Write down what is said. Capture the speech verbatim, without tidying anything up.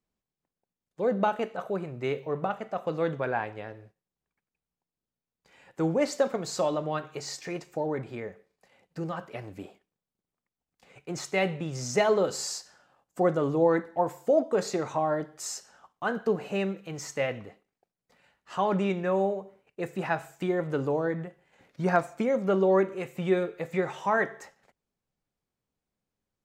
Lord, bakit ako hindi? Or bakit ako, Lord, wala niyan? The wisdom from Solomon is straightforward here. Do not envy. Instead, be zealous for the Lord, or focus your hearts unto Him instead. How do you know if you have fear of the Lord? You have fear of the Lord if you if your heart